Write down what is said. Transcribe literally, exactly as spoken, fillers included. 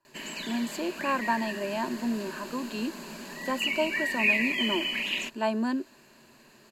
मोनसे कार बानायग्राया बुंनो हागौ दि जासिथाइ फोसावनायनि उनाव लाइमोन